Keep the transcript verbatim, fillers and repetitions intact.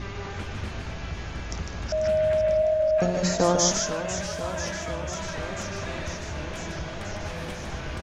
Несешь.